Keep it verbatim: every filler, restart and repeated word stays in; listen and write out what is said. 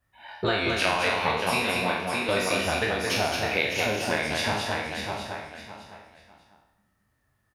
例如在投資領域對市場的市場的長期趨勢預測。